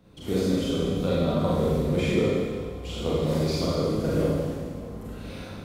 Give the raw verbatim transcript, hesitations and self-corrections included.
Przyjemnością tutaj na nowy posiłek przychodni na tej smakowitej